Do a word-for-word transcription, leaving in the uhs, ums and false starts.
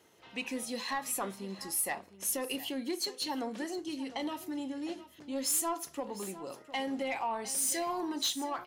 Because you have something to sell. So if your YouTube channel doesn't give you enough money to live, your sales probably will. And there are so much more